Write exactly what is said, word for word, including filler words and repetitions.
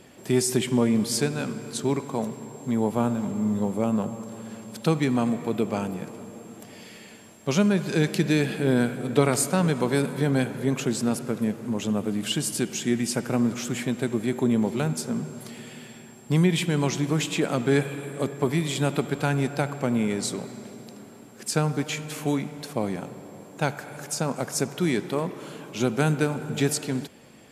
Ty jesteś moim synem, córką, miłowanym, miłowaną. W Tobie mam upodobanie. Możemy, kiedy dorastamy, bo wiemy, większość z nas pewnie, może nawet i wszyscy, przyjęli sakrament Chrztu Świętego w wieku niemowlęcym, nie mieliśmy możliwości, aby odpowiedzieć na to pytanie: tak, Panie Jezu, chcę być Twój, Twoja. Tak, chcę, akceptuję to, że będę dzieckiem